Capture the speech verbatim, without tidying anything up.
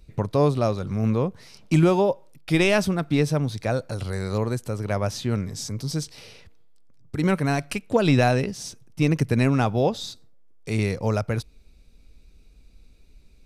por todos lados del mundo y luego creas una pieza musical alrededor de estas grabaciones. Entonces, primero que nada, ¿qué cualidades tiene que tener una voz eh, o la persona